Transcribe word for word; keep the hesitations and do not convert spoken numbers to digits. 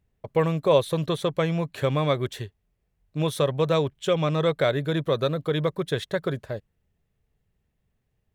ଆପଣଙ୍କ ଅସନ୍ତୋଷ ପାଇଁ ମୁଁ କ୍ଷମା ମାଗୁଛି। ମୁଁ ସର୍ବଦା ଉଚ୍ଚ ମାନର କାରିଗରି ପ୍ରଦାନ କରିବାକୁ ଚେଷ୍ଟା କରିଥାଏ।